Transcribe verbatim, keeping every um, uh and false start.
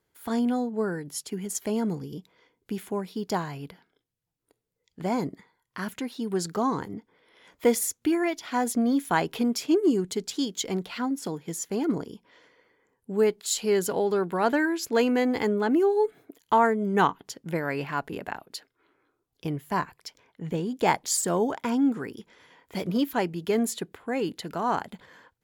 final words to his family before he died. Then, after he was gone, the Spirit has Nephi continue to teach and counsel his family, which his older brothers, Laman and Lemuel, are not very happy about. In fact, they get so angry that Nephi begins to pray to God,